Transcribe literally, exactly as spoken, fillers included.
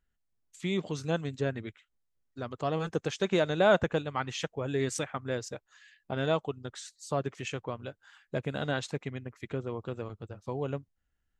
في خذلان من جانبك. لما طالما انت بتشتكي، انا لا اتكلم عن الشكوى هل هي صح ام لا يصح، انا لا اقول انك صادق في الشكوى ام لا، لكن انا اشتكي منك في كذا وكذا وكذا. فهو لم